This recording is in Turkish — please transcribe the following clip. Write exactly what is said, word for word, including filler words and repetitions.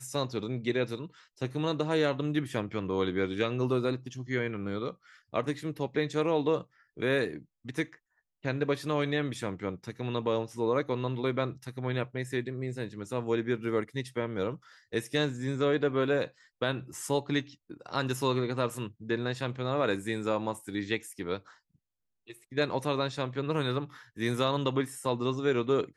asist atıyordun, geri atıyordun. Takımına daha yardımcı bir şampiyondu Volibear. Jungle'da özellikle çok iyi oynanıyordu. Artık şimdi top lane çarı oldu ve bir tık kendi başına oynayan bir şampiyon. Takımına bağımsız olarak. Ondan dolayı ben takım oyunu yapmayı sevdiğim bir insan için. Mesela Volibear rework'ünü hiç beğenmiyorum. Eskiden Zinzao'yu da böyle ben sol click anca sol click atarsın denilen şampiyonlar var ya. Zinzao, Mastery, Jax gibi. Eskiden o tarzdan şampiyonlar oynadım. Zinza'nın W'si saldırı hızı veriyordu.